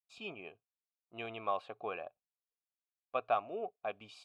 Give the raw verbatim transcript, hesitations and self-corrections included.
синюю?» — не унимался Коля. «Потому объясни».